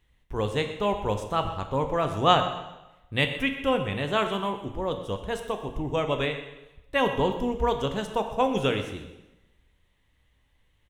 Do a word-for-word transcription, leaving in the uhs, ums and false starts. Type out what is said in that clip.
প্ৰজেক্টৰ প্ৰস্তাৱ হাতৰ পৰা যোৱাত নেতৃত্বই মেনেজাৰজনৰ ওপৰত যথেষ্ট কঠোৰ হোৱাৰ বাবে তেওঁ দলটোৰ ওপৰত যথেষ্ট খং উজাৰিছিল।